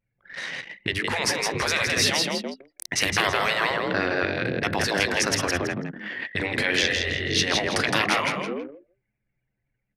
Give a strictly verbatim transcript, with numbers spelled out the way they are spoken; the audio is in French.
Et du coup, on s'est posé la question s'il n'y avait pas un moyen euh, d'apporter une réponse à ce problème. Et donc, euh, j'ai rencontré Dream Joe.